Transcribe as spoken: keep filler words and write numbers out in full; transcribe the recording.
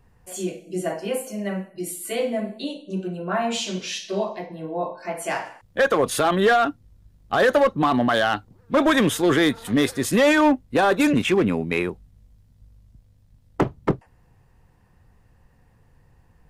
безответственным, бесцельным и не понимающим, что от него хотят. Это вот сам я, а это вот мама моя. Мы будем служить вместе с нею, я один ничего не умею.